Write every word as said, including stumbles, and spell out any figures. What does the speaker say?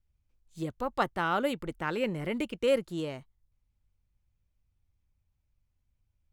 எப்ப பாத்தாலும் இப்படி தலைய நெரண்டிக்கிட்டே இருக்கியே.